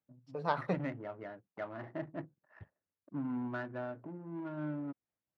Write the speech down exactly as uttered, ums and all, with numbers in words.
Sao, sao? Giàu giàu giàu mà. Ừm, mà giờ cũng, ơ